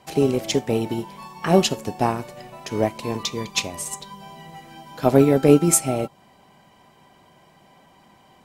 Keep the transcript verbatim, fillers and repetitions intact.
lift your baby out of the bath directly onto your chest. Cover your baby's head